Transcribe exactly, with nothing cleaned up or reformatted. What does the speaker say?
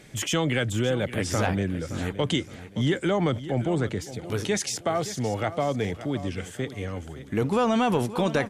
Réduction graduelle après cent mille. Là. OK. A, là, on me, on me pose la question. Qu'est-ce qui se passe si mon rapport d'impôt est déjà fait et envoyé? Le gouvernement va vous contacter